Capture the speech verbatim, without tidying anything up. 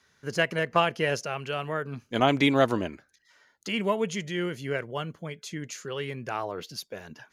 The Tech Connect Podcast. I'm John Martin. And I'm Dean Reverman. Dean, what would you do if you had one point two trillion dollars to spend?